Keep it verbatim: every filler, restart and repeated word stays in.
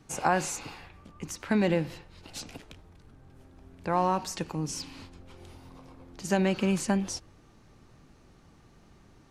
It's us. It's primitive. They're all obstacles. Does that make any sense?